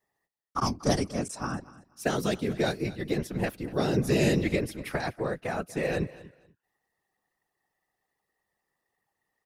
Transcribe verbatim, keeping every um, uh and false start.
I bet it gets hot. Sounds like you've got, you're getting some hefty runs in, you're getting some track workouts in.